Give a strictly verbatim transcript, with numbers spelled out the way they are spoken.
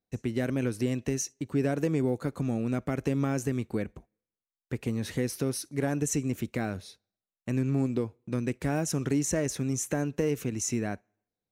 cepillarme los dientes y cuidar de mi boca como una parte más de mi cuerpo. Pequeños gestos, grandes significados. En un mundo donde cada sonrisa es un instante de felicidad.